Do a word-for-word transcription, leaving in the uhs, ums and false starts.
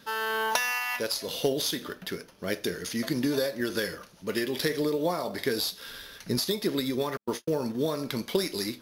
That's the whole secret to it, right there. If you can do that, you're there. But it'll take a little while because instinctively you want to perform one completely,